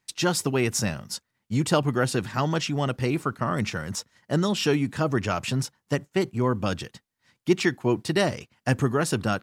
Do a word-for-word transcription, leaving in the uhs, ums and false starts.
It's just the way it sounds. You tell Progressive how much you want to pay for car insurance, and they'll show you coverage options that fit your budget. Get your quote today at progressive dot